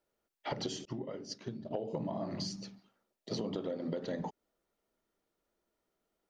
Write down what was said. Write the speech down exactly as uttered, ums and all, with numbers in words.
Hattest du als Kind auch immer Angst, dass unter deinem Bett ein